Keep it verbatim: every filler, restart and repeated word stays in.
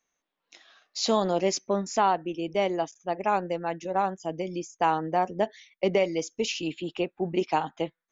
Sono responsabili della stragrande maggioranza degli standard e delle specifiche pubblicate.